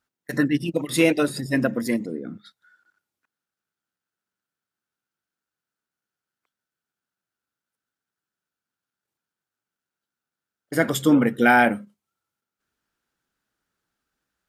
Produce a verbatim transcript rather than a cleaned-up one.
setenta y cinco por ciento, sesenta por ciento, digamos. Esa costumbre, claro.